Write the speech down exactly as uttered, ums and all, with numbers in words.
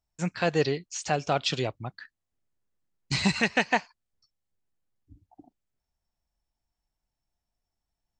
kaderi Stealth Archer yapmak.